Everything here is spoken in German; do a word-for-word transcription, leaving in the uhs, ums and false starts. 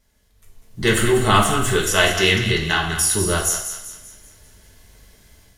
Der Flughafen führt seitdem den Namenszusatz.